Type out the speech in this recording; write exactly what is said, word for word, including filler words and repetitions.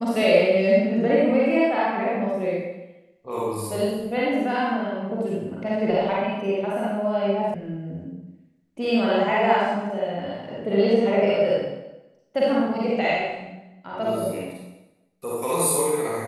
مصرية يعني بالنسبة لي كوميديا فحاجات مصرية. اه في بالظبط. الفريندز بقى ما ما كنتش ما كانش بيضحكني كتير، حاسة ان هو you have تين ولا حاجة عشان ت- تريليت الحاجات دي او ت- تفهم الكوميديا بتاعتهم، اعتقد بز... يعني. طب خلاص، اقول لك على حاجه.